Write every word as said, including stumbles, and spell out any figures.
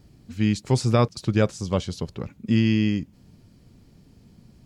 ви какво създават студията с вашия софтуер. И